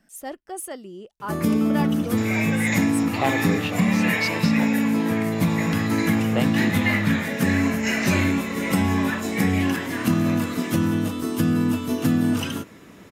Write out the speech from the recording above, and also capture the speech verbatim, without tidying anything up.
ಸರ್ಕಸ್ಸಲ್ಲಿ ಆ ಧೂಮ್ರಾಟಿದೋರ್ Calibration success. Thank you.